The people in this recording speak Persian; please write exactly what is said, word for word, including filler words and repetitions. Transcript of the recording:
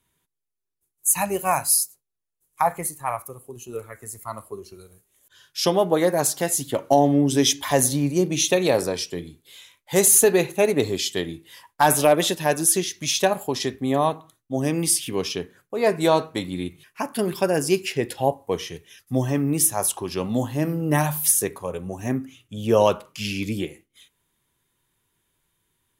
سلیقه است. هر کسی طرفدار خودشو داره، هر کسی فن خودشو داره. شما باید از کسی که آموزش پذیری بیشتری ازش داری، حس بهتری بهش داری، از روش تدریسش بیشتر خوشت میاد، مهم نیست کی باشه، باید یاد بگیری. حتی میخواد از یک کتاب باشه، مهم نیست از کجا، مهم نفس کاره، مهم یادگیریه.